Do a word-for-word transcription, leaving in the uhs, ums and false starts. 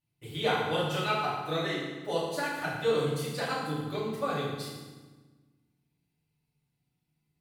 ଏହି ଆବର୍ଜନା ପାତ୍ରରେ ପଚା ଖାଦ୍ୟ ରହିଛି ଯାହା ଦୁର୍ଗନ୍ଧ ହେଉଛି।